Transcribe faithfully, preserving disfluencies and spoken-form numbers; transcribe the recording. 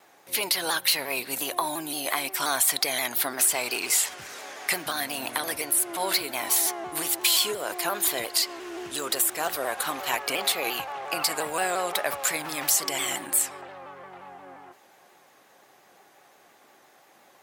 Into luxury with the all-new A-Class sedan from Mercedes. Combining elegant sportiness with pure comfort, you'll discover a compact entry into the world of premium sedans.